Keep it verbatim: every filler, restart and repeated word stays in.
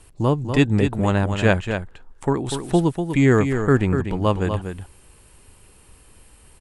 Love did make one abject, for it was full of fear of hurting the beloved.